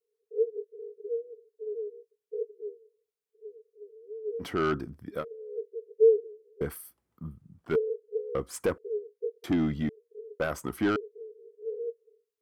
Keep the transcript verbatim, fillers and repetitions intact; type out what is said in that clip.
entered uh, with the uh, step two, you Fast and the Furious.